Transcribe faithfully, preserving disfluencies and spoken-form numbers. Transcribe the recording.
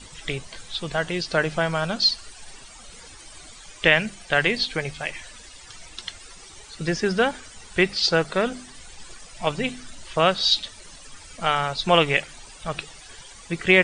fifteenth. So that is thirty-five minus ten, that is twenty-five. So this is the pitch circle of the first uh, smaller gear. Okay, we create